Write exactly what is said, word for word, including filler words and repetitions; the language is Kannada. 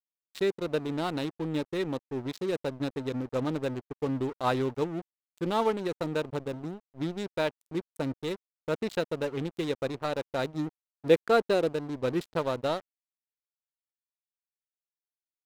ಕ್ಷೇತ್ರದಲ್ಲಿನ ನೈಪುಣ್ಯತೆ ಮತ್ತು ವಿಷಯ ತಜ್ಞತೆಯನ್ನು ಗಮನದಲ್ಲಿಟ್ಟುಕೊಂಡು ಆಯೋಗವು ಚುನಾವಣೆಯ ಸಂದರ್ಭದಲ್ಲಿ ವಿವಿಪ್ಯಾಟ್ ಸ್ಲಿಪ್ ಸಂಖ್ಯೆ ಪ್ರತಿಶತದ ಎಣಿಕೆಯ ಪರಿಹಾರಕ್ಕಾಗಿ ಲೆಕ್ಕಾಚಾರದಲ್ಲಿ ಬಲಿಷ್ಠವಾದ